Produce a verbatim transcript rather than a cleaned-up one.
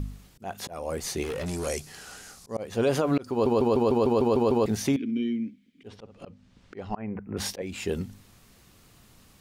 That's how I see it anyway. Right, so let's have a look at what, what, what, what, what, what, what, what. You can see the moon just up, up behind the station.